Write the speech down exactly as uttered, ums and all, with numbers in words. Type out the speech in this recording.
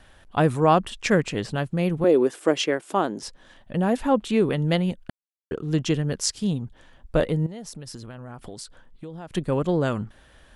I've robbed churches, and I've made way with fresh air funds, and I've helped you in many a legitimate scheme. But in this, Missus Van Raffles, you'll have to go it alone.